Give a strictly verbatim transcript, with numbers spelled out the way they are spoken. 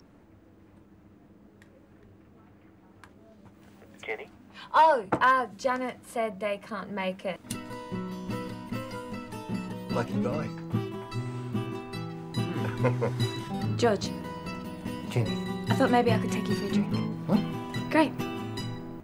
Jenny? Oh, uh, Janet said they can't make it. Lucky guy. George. Jenny. I thought maybe I could take you for a drink. What? Great.